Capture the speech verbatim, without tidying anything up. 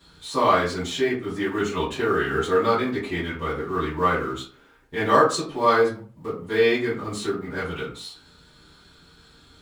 Size and shape of the original terriers are not indicated by the early writers, and art supplies but vague and uncertain evidence.